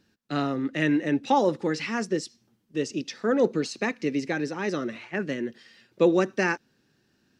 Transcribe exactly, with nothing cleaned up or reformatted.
Um, and, and Paul, of course, has this, this eternal perspective. He's got his eyes on heaven. But what that